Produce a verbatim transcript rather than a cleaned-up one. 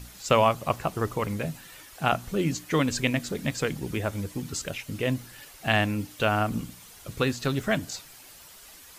So I've, I've cut the recording there. Uh, please join us again next week. Next week we'll be having a full discussion again. And um, please tell your friends.